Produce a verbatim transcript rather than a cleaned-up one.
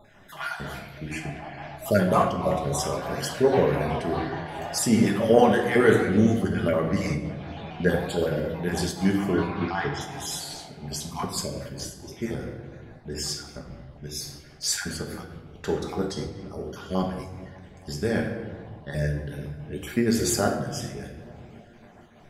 find out about ourselves, explore, and to see in all the areas that move within our being that uh, there's this beautiful, this, this God self is here, this, uh, this sense of totality, our harmony is there, and uh, it feels the sadness here.